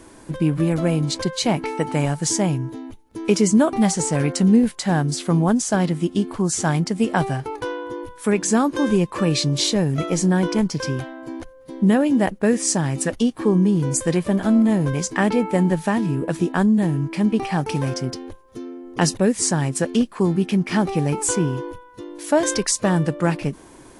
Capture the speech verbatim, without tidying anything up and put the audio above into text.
be rearranged to check that they are the same. It is not necessary to move terms from one side of the equal sign to the other. For example, the equation shown is an identity. Knowing that both sides are equal means that if an unknown is added, then the value of the unknown can be calculated. As both sides are equal, we can calculate C. First, expand the bracket.